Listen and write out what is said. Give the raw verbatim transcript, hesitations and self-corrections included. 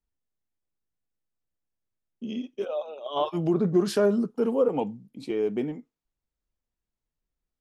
İyi, ya, abi burada görüş ayrılıkları var ama şey, benim